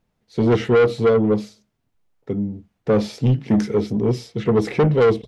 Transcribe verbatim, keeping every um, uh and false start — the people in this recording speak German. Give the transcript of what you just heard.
Es ist sehr, sehr schwer zu sagen, was denn das Lieblingsessen ist. Ich glaube, als Kind war es